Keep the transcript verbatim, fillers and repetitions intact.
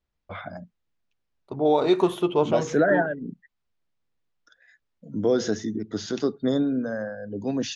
صح يعني. طب هو ايه قصته عشان بس لا مشفتوش؟ يعني، بص يا سيدي، قصته اتنين آه، نجوم